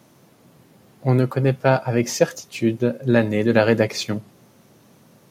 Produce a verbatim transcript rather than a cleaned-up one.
On ne connaît pas avec certitude l'année de la rédaction.